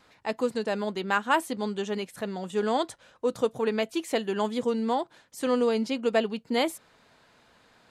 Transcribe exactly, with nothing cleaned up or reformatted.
À cause notamment des maras, ces bandes de jeunes extrêmement violentes. Autre problématique, celle de l'environnement. Selon l'O N G Global Witness,